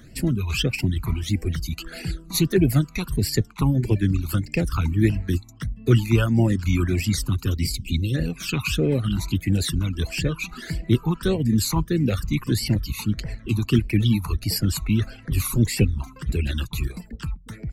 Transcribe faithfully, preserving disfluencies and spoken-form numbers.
de recherche en écologie politique. C'était le vingt-quatre septembre deux mille vingt-quatre à l'U L B. Olivier Hamon est biologiste interdisciplinaire, chercheur à l'Institut national de recherche et auteur d'une centaine d'articles scientifiques et de quelques livres qui s'inspirent du fonctionnement de la nature.